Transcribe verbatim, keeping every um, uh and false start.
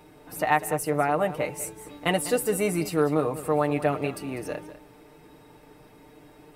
to access your violin case, and it's just as easy to remove for when you don't need to use it.